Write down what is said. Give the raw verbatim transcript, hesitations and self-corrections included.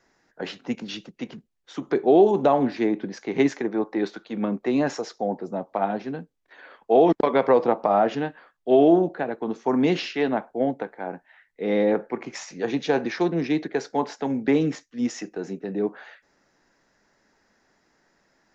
A gente tem que, de, tem que super, ou dar um jeito de reescrever o texto que mantenha essas contas na página, ou jogar para outra página, ou, cara, quando for mexer na conta, cara, é porque a gente já deixou de um jeito que as contas estão bem explícitas, entendeu?